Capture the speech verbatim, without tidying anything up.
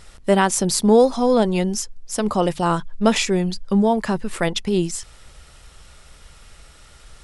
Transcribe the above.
Then add some small whole onions, some cauliflower, mushrooms and one cup of French peas.